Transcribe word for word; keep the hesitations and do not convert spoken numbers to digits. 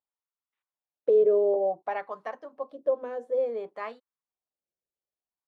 Pero para contarte un poquito más de detalle